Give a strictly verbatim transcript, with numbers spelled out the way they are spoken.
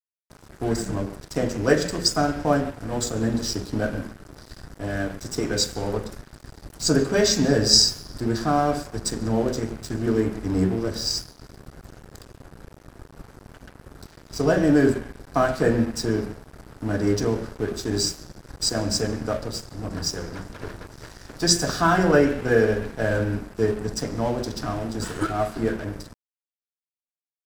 both from a potential legislative standpoint and also an industry commitment uh, to take this forward. So the question is, do we have the technology to really enable this? So let me move back into my day job, which is selling semiconductors. I'm not going to sell them. Just to highlight the, um, the, the technology challenges that we have here and